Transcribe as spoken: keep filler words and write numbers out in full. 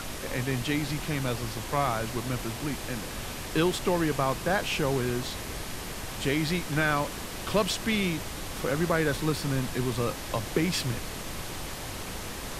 And then Jay-Z came as a surprise with Memphis Bleek. And the ill story about that show is Jay-Z, now Club Speed, for everybody that's listening, it was a, a basement.